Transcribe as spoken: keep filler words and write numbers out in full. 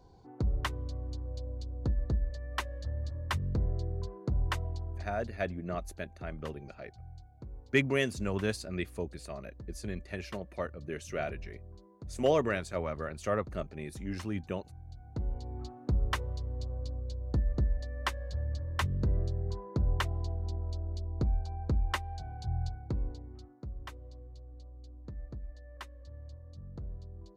Had had you not spent time building the hype. Big brands know this and they focus on it. It's an intentional part of their strategy. Smaller brands, however, and startup companies usually don't.